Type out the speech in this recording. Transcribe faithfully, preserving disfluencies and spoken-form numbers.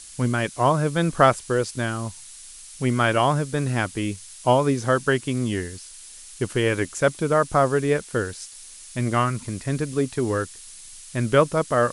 We might all have been prosperous now. We might all have been happy all these heartbreaking years if we had accepted our poverty at first and gone contentedly to work and built up our